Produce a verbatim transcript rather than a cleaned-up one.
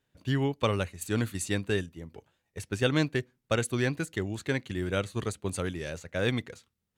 Activo para la gestión eficiente del tiempo, especialmente para estudiantes que buscan equilibrar sus responsabilidades académicas.